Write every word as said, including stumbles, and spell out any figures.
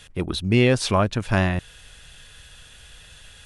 It was mere sleight of hand.